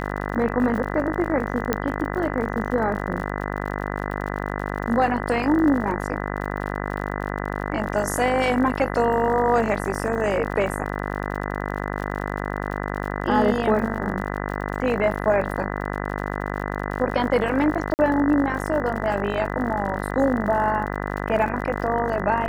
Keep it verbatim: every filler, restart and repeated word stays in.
Me comentas que haces ejercicio. ¿Qué tipo de ejercicio haces? Bueno, estoy en un gimnasio, entonces es más que todo ejercicio de pesa. Ah, de Y fuerza. mm, sí, de fuerza. Porque anteriormente estuve en un gimnasio donde había como zumba, que era más que todo de baile